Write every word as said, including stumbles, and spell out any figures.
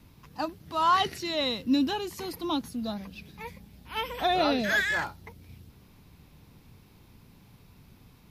Pace! Не ударяй се о стомак, се ударяш. Ей!